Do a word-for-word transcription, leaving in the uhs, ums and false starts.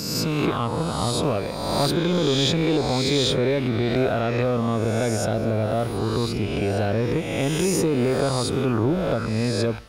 सी आंसू आ गए। हॉस्पिटल में डोनेशन के लिए पहुंची ऐश्वर्या की बेटी आराध्या और माँ वृंदा के साथ लगातार फोटोज क्लिक किए जा रहे थे। एंट्री से लेकर हॉस्पिटल रूम तक में जब